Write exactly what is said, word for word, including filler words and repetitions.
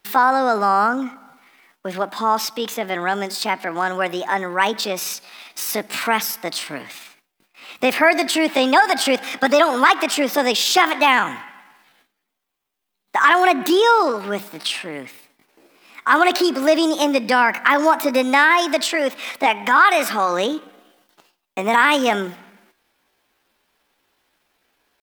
follow along with what Paul speaks of in Romans chapter one, where the unrighteous suppress the truth. They've heard the truth, they know the truth, but they don't like the truth, so they shove it down. I don't want to deal with the truth. I want to keep living in the dark. I want to deny the truth that God is holy and that I am